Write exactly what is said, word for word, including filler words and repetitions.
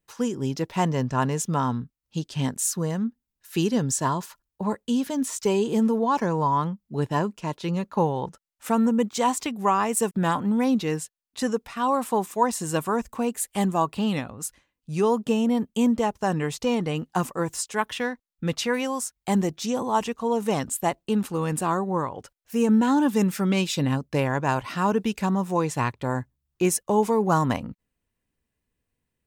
completely dependent on his mom. He can't swim, feed himself, or even stay in the water long without catching a cold. From the majestic rise of mountain ranges to the powerful forces of earthquakes and volcanoes, you'll gain an in-depth understanding of Earth's structure, materials, and the geological events that influence our world. The amount of information out there about how to become a voice actor is overwhelming.